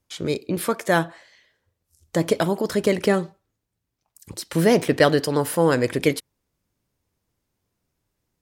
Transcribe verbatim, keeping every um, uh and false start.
Mais une fois que t'as, t'as rencontré quelqu'un qui pouvait être le père de ton enfant avec lequel tu